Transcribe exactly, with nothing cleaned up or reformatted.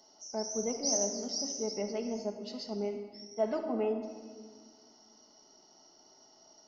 per poder crear les nostres pròpies eines de processament de documents